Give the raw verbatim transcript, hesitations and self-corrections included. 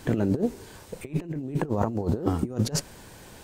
மீட்டர்லேருந்து eight hundred metre வரும்போது you are just